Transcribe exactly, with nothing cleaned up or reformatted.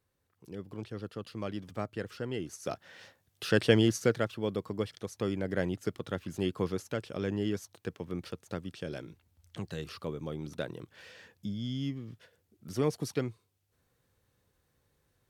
w gruncie rzeczy otrzymali dwa pierwsze miejsca. Trzecie miejsce trafiło do kogoś, kto stoi na granicy, potrafi z niej korzystać, ale nie jest typowym przedstawicielem tej szkoły, moim zdaniem. I w związku z tym